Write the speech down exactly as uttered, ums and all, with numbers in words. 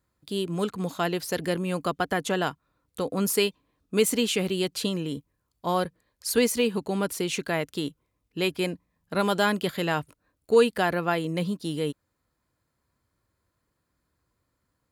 کی ملک مخالف سرگرمیوں کا پتہ چلا تو ان سے مصری شہریت چھین لی اور سویسری حکومت سے شکایت کی لیکن رمضان کے خلاف کوئی کارروائی نہیں کی گئی۔